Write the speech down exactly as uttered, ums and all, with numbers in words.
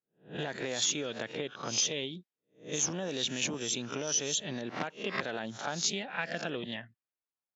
La creació d'aquest Consell és una de les mesures incloses en el Pacte per a la Infància a Catalunya.